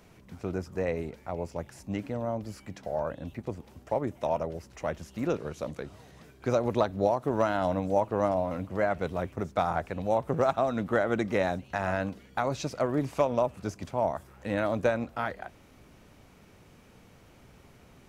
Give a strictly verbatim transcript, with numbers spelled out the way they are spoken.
Until this day, I was like sneaking around this guitar, and people probably thought I was trying to steal it or something. Because I would like walk around and walk around and grab it, like put it back and walk around and grab it again. And I was just, I really fell in love with this guitar. You know, and then I,